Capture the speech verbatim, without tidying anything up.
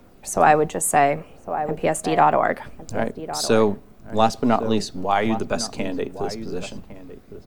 So I would just say M P S D dot org. All right. So last but not least, why are you the best candidate for this position?